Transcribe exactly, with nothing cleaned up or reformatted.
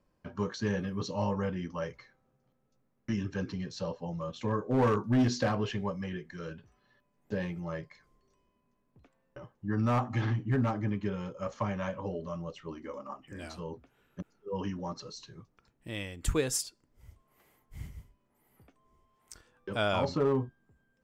books in, it was already like reinventing itself almost, or or reestablishing what made it good, saying like, you know, you're not gonna you're not gonna get a, a finite hold on what's really going on here no. until until he wants us to. And twist. Yep. Um, also,